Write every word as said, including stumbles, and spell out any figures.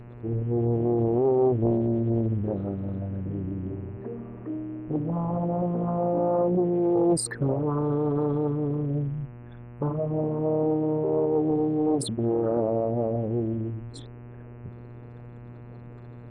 All is calm, all is bright.